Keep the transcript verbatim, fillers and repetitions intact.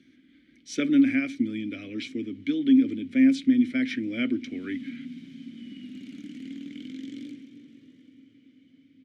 seven point five million dollars for the building of an advanced manufacturing laboratory